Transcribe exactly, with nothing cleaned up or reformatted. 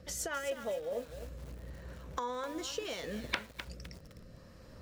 side hole on the shin